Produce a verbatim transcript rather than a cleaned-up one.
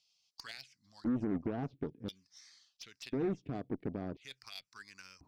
grasp more easily grasp it. And so today's topic about hip hop, bringing a